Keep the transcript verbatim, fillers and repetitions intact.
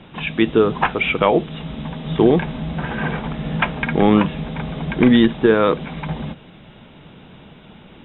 später verschraubt, so, und irgendwie ist der